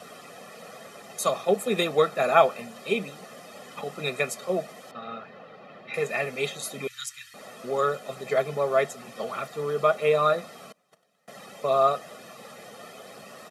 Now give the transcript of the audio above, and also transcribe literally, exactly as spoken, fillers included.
So hopefully they work that out, and maybe, hoping against hope, uh, his animation studio does get more of the Dragon Ball rights and we don't have to worry about A I. But